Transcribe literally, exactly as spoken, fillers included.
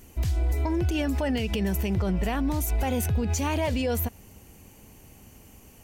Un tiempo en el que nos encontramos para escuchar a Dios